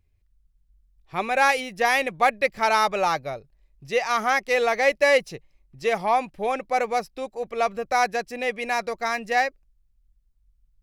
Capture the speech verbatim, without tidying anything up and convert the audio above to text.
हमरा ई जानि बड्ड खराब लागल जे अहाँकेँ लगैत अछि जे हम फोन पर वस्तुक उपलब्धता जँचने बिना दोकान जायब।